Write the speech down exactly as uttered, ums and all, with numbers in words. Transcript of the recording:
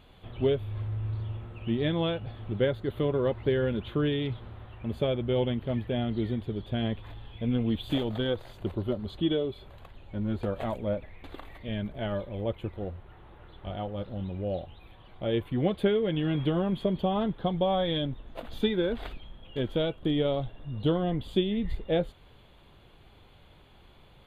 with the inlet. The basket filter up there in the tree on the side of the building comes down, goes into the tank, and then we've sealed this to prevent mosquitoes. And there's our outlet and our electrical uh, outlet on the wall. Uh, if you want to, and you're in Durham sometime, come by and see this. It's at the uh, Durham Seeds S